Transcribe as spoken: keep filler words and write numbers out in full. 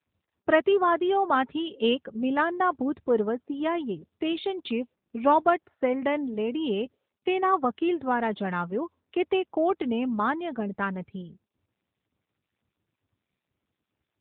પ્રતિવાદીઓમાંથી એક, મિલાનના ભૂતપૂર્વ CIA station chief Robert Seldon લેડીએ તેના વકીલ દ્વારા જણાવ્યું કે તે કોર્ટને માન્ય ગણતા નથી.